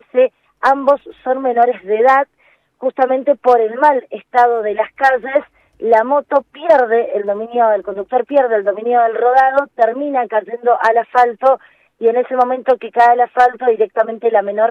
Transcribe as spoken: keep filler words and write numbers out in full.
ambos son menores de edad. Justamente por el mal estado de las calles, la moto pierde el dominio, el conductor pierde el dominio del rodado, termina cayendo al asfalto, y en ese momento que cae al asfalto directamente la menor